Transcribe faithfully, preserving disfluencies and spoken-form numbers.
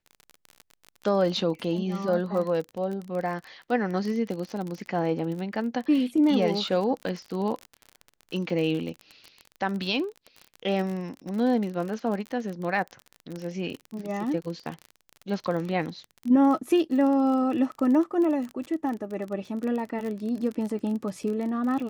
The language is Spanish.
todo el show que Se hizo, el nota. juego de pólvora. Bueno, no sé si te gusta la música de ella, a mí me encanta. Sí, sí me Y el gusta. show estuvo increíble. También, em, una de mis bandas favoritas es Morat. No sé si, si ¿Ya? te gusta. Los colombianos. No, sí, lo- los conozco, no los escucho tanto, pero por ejemplo la Karol G, yo pienso que es imposible no amarla.